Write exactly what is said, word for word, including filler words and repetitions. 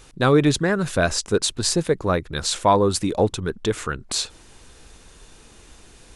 Now it is manifest that specific likeness follows the ultimate difference.